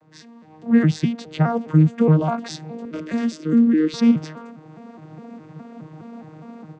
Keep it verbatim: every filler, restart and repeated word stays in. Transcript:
Rear seat child-proof door locks. Pass-through rear seat.